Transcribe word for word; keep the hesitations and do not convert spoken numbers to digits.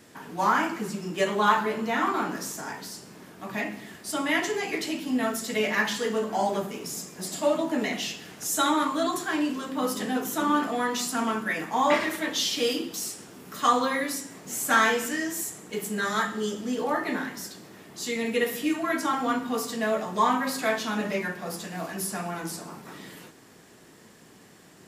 Why? Because you can get a lot written down on this size. Okay? So imagine that you're taking notes today actually with all of these. This total gamish. Some on little tiny blue post-it notes, some on orange, some on green. All different shapes, colors, sizes. It's not neatly organized. So you're going to get a few words on one post-it note, a longer stretch on a bigger post-it note, and so on and so on.